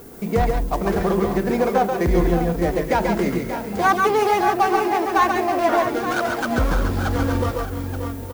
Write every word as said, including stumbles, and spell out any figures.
ठीक है, अपने से बड़ों की इज्जत नहीं करता, तेरी रोटियां नहीं होती है, क्या चीज़ है?